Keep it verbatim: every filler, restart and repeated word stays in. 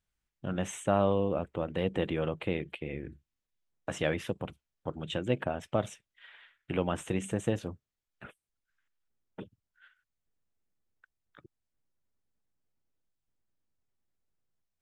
en un estado actual de deterioro que, que así ha visto por, por muchas décadas, parce. Y lo más triste es eso.